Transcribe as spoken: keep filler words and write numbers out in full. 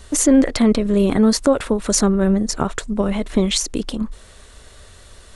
listened attentively and was thoughtful for some moments after the boy had finished speaking.